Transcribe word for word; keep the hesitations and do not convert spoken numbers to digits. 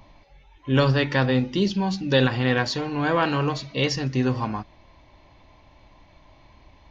Los decadentismos de la generación nueva no los he sentido jamás.